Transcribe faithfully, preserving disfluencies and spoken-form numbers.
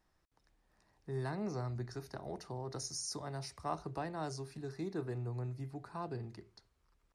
Langsam begriff der Autor, dass es zu einer Sprache beinahe so viele Redewendungen wie Vokabeln gibt.